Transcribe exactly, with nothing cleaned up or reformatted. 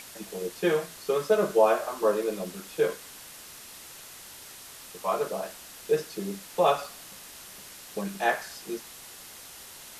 and twenty-two. So instead of y, I'm writing the number two. Divided by this two plus, when x is